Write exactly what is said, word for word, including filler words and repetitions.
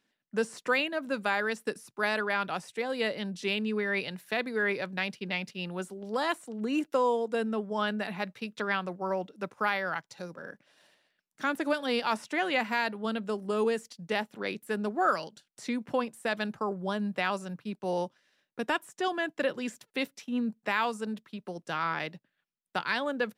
The strain of the virus that spread around Australia in January and February of nineteen nineteen was less lethal than the one that had peaked around the world the prior October. Consequently, Australia had one of the lowest death rates in the world, two point seven per one thousand people, but that still meant that at least fifteen thousand people died. The island of